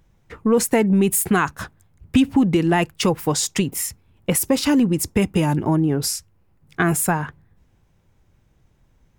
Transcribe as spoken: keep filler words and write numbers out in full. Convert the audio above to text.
roasted meat snack people dey like chop for street, especially with pepper and onions? Answer.